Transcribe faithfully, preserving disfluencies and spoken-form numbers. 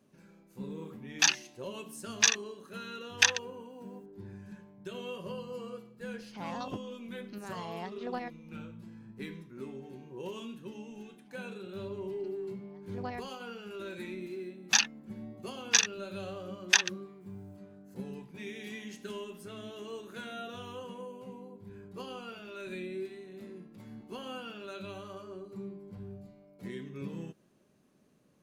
Frag nicht, ob's auch erlaubt, da hat der Sturm im Zorn im Blum und Hut geraubt. Valerie, Valera, frag nicht, ob's auch erlaubt, Valerie, Valera, im Blum.